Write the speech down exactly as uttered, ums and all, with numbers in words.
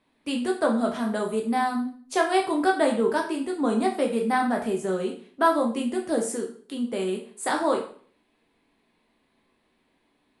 Tin tức tổng hợp hàng đầu Việt Nam. Trang web cung cấp đầy đủ các tin tức mới nhất về Việt Nam và thế giới, bao gồm tin tức thời sự, kinh tế, xã hội,